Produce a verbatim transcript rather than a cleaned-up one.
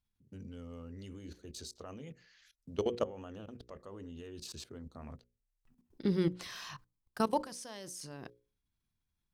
не выехать из страны до того момента, пока вы не явитесь в военкомат. Мгм. Кого касается